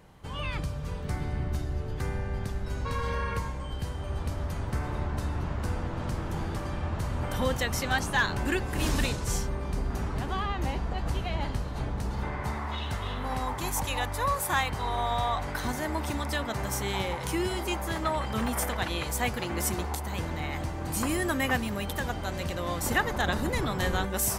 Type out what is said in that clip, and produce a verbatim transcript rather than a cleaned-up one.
到着しました。ブルックリンブリッジ。やばい、めっちゃ綺麗。もう景色が超最高。風も気持ちよかったし、休日の土日とかにサイクリングしに行きたいよね。自由の女神も行きたかったんだけど、調べたら船の値段がす